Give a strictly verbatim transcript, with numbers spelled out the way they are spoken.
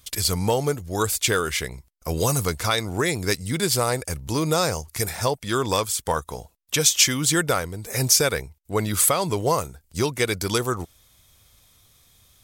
is a moment worth cherishing. A one-of-a-kind ring that you design at Blue Nile can help your love sparkle. Just choose your diamond and setting. When you found the one, you'll get it delivered